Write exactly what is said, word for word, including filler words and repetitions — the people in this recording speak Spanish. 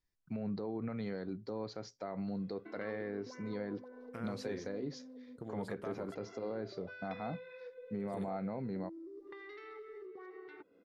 mundo uno nivel dos hasta mundo tres nivel, Ah, no sé, sí, seis como como los que te atajos. saltas todo eso. Ajá. Mi Sí. mamá no, mi mamá